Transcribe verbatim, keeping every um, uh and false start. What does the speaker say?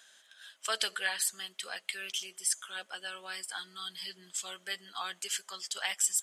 Photographs meant to accurately describe otherwise unknown, hidden, forbidden, or difficult-to-access